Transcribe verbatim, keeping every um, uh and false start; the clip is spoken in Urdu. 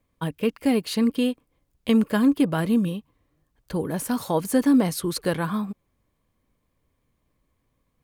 آرکٹ کریکشن کے امکان کے بارے میں تھوڑا سا خوفزدہ محسوس کر رہا ہوں۔